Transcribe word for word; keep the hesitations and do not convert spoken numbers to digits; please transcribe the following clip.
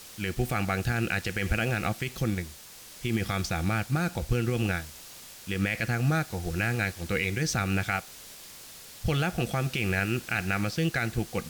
หรือผู้ฟังบางท่านอาจจะเป็นพนักงานออฟฟิศคนหนึ่งที่มีความสามารถมากกว่าเพื่อนร่วมงานหรือแม้กระทั่งมากกว่าหัวหน้างานของตัวเองด้วยซ้ำนะครับผลลัพธ์ของความเก่งนั้นอาจนำมาซึ่งการถูกกด